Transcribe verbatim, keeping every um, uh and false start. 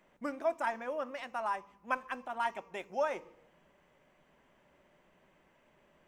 มึงเข้าใจไหมว่ามันไม่อันตรายมันอันตรายกับเด็กเว้ย